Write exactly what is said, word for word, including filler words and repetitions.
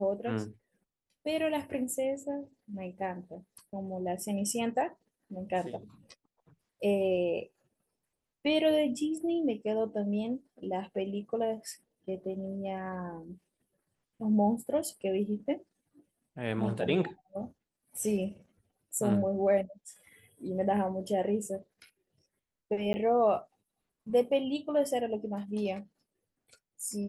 otras. Mm. Pero las princesas me encantan. Como la Cenicienta, me encanta. Sí. Eh, pero de Disney me quedo también las películas que tenía los monstruos que dijiste. Eh, Monster incorporated. Sí, son mm. muy buenos y me daban mucha risa. Pero de películas era lo que más veía. Si